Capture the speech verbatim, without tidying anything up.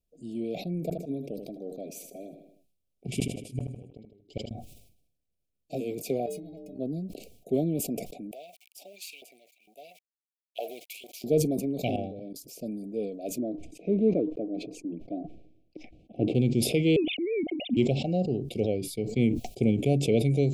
이외에 핸드폰은 또 어떤 거가 있어요? 혹시 네, 제가 생각했던 거는 고양이를 선택한다, 서울시를 생각한다, 하고 두 가지만 생각하고 아. 있었는데 마지막 세 개가 있다고 하셨으니까. 아, 저는 그 세 개, 개가 하나로 들어가 있어요. 그러니까 제가 생각